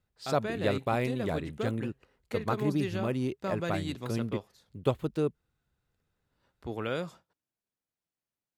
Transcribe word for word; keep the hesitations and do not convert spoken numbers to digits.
سب یلپایِن یارِ جنگل تہٕ مغربی ہمالیٲیی ایلپایِن کٔنٛڈۍ دۄپھہٕ تہٕ